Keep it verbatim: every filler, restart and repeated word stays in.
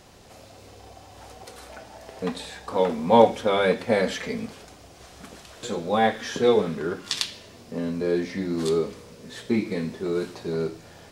It's called multitasking. It's a wax cylinder, and as you uh, speak into it, uh,